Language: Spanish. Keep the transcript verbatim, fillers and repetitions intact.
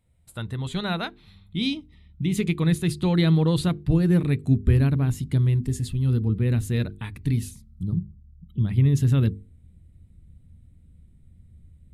bastante emocionada y dice que con esta historia amorosa puede recuperar básicamente ese sueño de volver a ser actriz, ¿no? Imagínense esa de